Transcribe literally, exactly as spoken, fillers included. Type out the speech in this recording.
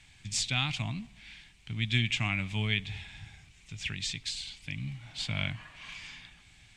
We'd start on, but we do try and avoid the three six thing. So